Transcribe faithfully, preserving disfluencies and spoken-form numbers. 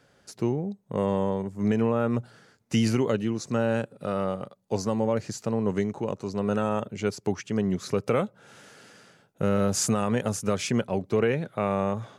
V minulém teaseru a dílu jsme oznamovali chystanou novinku a to znamená, že spouštíme newsletter s námi a s dalšími autory a